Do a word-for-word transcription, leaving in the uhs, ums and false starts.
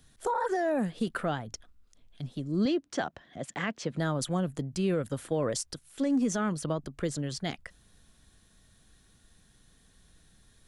"Father!" he cried, and he leaped up, as active now as one of the deer of the forest, to fling his arms about the prisoner's neck.